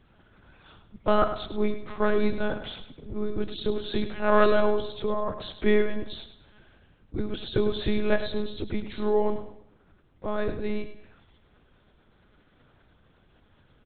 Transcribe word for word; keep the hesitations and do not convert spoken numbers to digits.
But we pray that we would still see parallels to our experience. We would still see lessons to be drawn by the